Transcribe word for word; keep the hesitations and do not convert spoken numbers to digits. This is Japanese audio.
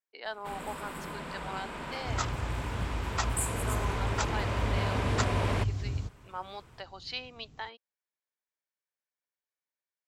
で、あの、ご飯作ってもらって、あの、あったかい家庭を築い守ってほしいみたい